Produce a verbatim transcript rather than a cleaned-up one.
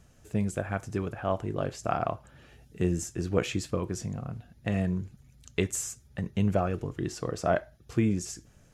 things that have to do with a healthy lifestyle is is what she's focusing on, and it's an invaluable resource. I please